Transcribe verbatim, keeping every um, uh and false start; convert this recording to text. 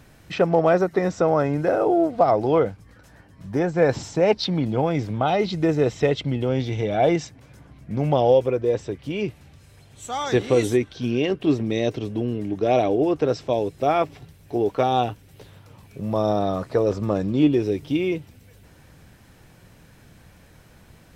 Chamou mais atenção ainda é o valor, dezessete milhões, mais de dezessete milhões de reais numa obra dessa aqui. Só você isso? Fazer quinhentos metros de um lugar a outro, asfaltar, colocar uma, aquelas manilhas aqui.